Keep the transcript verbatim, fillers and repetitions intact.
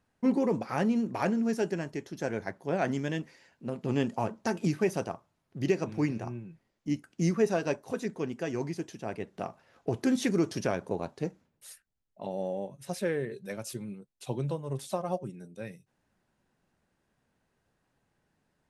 골고루 많은, 많은 회사들한테 투자를 할 거야? 아니면은 너, 너는 아, 딱 이 회사다. 미래가 보인다. 음, 이, 이 회사가 커질 거니까 여기서 투자하겠다. 어떤 식으로 투자할 것 같아? 어, 사실 내가 지금 적은 돈으로 투자를 하고 있는데,